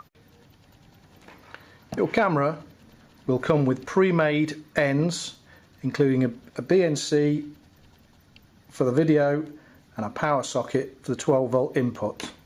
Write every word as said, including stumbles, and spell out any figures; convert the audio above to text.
Your camera will come with pre-made ends, including a, a B N C for the video and a power socket for the twelve volt input.